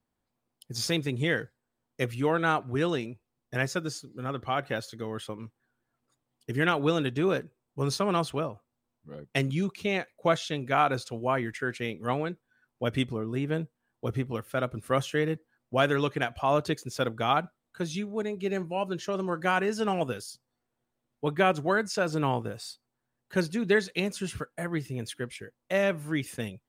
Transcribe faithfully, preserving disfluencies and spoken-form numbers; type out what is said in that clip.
It's the same thing here. If you're not willing, and I said this another podcast ago or something, if you're not willing to do it, well, then someone else will. Right. And you can't question God as to why your church ain't growing, why people are leaving, why people are fed up and frustrated, why they're looking at politics instead of God, because you wouldn't get involved and show them where God is in all this, what God's word says in all this. Because, dude, there's answers for everything in Scripture, everything.